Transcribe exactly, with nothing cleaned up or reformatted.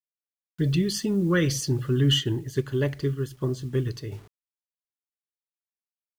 Reducing waste and pollution is a collective responsibility.